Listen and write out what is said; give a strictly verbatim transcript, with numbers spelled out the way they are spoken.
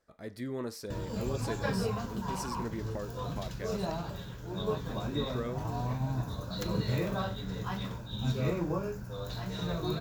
I do want to say, I will say this, this is going to be a part of the podcast, um, Pro.